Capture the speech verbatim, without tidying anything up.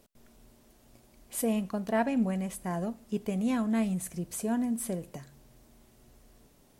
Se encontraba en buen estado y tenía una inscripción en celta.